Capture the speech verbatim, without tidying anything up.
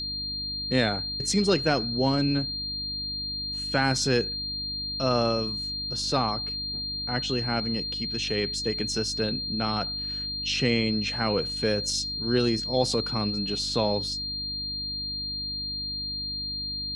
Yeah, it seems like that one facet of a sock, actually having it keep the shape, stay consistent, not change how it fits, really also comes and just solves